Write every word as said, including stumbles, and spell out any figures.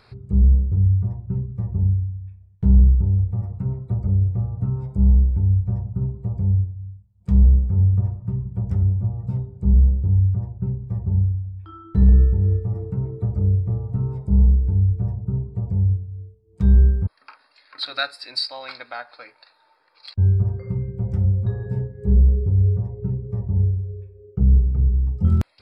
So that's installing the backplate.